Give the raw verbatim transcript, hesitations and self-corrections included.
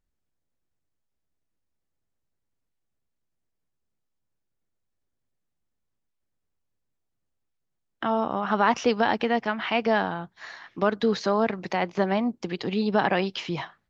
اه اه، هبعتلك بقى كده كام حاجة، برضو صور بتاعت زمان تبي تقولي لي بقى رأيك فيها.